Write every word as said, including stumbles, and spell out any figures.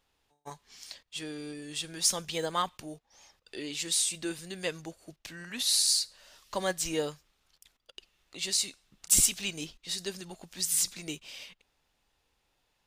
Je, je me sens bien dans ma peau. Et je suis devenue même beaucoup plus, comment dire, je suis disciplinée. Je suis devenue beaucoup plus disciplinée.